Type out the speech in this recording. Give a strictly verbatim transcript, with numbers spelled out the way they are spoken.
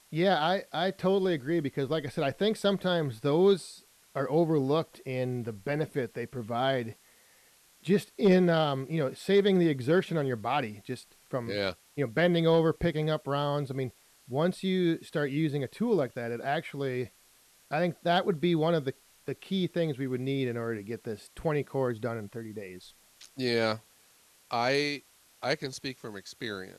Yeah, I I totally agree because like I said, I think sometimes those are overlooked in the benefit they provide just in, um, you know, saving the exertion on your body, just from, yeah. you know, bending over, picking up rounds. I mean, once you start using a tool like that, it actually, I think that would be one of the, the key things we would need in order to get this twenty chords done in thirty days. Yeah. I, I can speak from experience.